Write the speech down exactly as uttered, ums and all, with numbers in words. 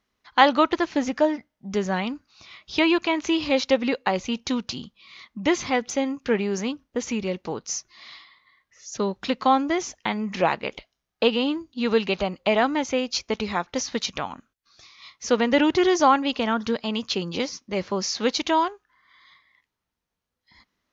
I'll go to the physical design. Here you can see H W I C two T. This helps in producing the serial ports. So click on this and drag it. Again, you will get an error message that you have to switch it on. So when the router is on, we cannot do any changes. Therefore, switch it on.